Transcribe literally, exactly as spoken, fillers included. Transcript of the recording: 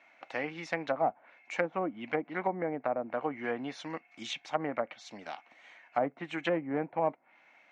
대희생자가 최소 이백칠 명에 달한다고 유엔이 이십삼 일 밝혔습니다. 아이티 주재 유엔 통합